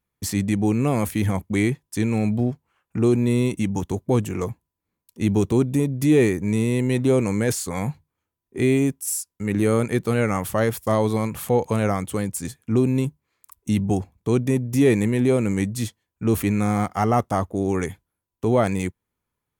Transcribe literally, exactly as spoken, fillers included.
Èsì ìdìbò náà fi hàn pé Tinubu ló ní ìbò tó pọ̀ jùlọ, ìbò tó dín díẹ̀ ní mílíọ̀nù mẹ́sàn-án eight million eight hundred five thousand four hundred twenty ló ní, ìbò tó dín díẹ̀ ní mílíọ̀nù méjì ló fi na alátakò rẹ̀ tó wà ní ipò.